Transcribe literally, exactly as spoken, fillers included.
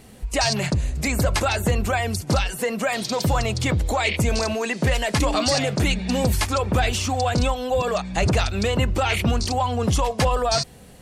Done. These are bars and rhymes, bars and rhymes. No funny, keep quiet in when muli pena talk. I'm on a big move, slow by show and young olwa. I got many bars, muntu wangu nchogolwa.